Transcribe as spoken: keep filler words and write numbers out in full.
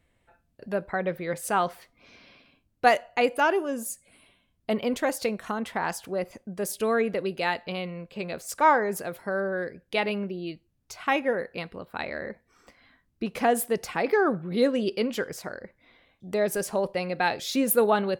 the part of yourself. But I thought it was an interesting contrast with the story that we get in King of Scars of her getting the tiger amplifier, because the tiger really injures her. There's this whole thing about she's the one with